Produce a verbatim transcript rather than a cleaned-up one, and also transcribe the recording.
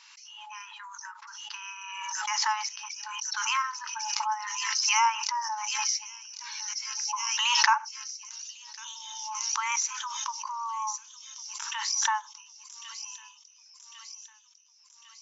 de ayuda, porque ya sabes que estoy estudiando con el tema de la universidad y tal, a veces se, se complica y puede ser un poco frustrante.